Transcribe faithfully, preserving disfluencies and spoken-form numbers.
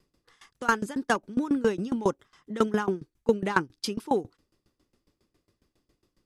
Toàn dân tộc muôn người như một, đồng lòng cùng Đảng, Chính phủ,